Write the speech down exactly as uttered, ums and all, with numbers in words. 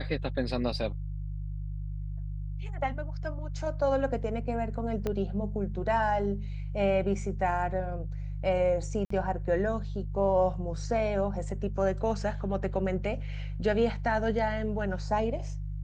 ¿Qué estás pensando hacer? En general me gusta mucho todo lo que tiene que ver con el turismo cultural, eh, visitar eh, sitios arqueológicos, museos, ese tipo de cosas. Como te comenté, yo había estado ya en Buenos Aires